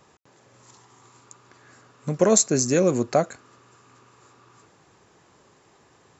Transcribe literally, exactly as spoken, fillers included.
ну просто сделай вот так